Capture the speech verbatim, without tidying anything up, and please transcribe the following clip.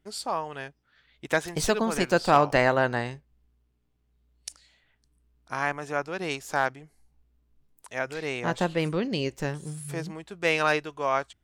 no sol, né? E tá sentindo Esse é o conceito atual sol. dela, né? Ai, mas eu adorei, sabe? Eu adorei. Ela tá bem bonita. Uhum. Fez muito bem ela aí do gótico.